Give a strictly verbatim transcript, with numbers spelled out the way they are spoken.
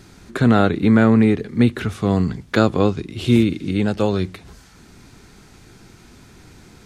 cynnar i mewn i'r meicroffon gafodd hi I Nadolig.